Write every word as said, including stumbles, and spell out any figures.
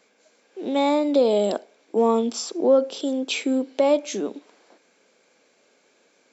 Mendel once walked into a bedroom.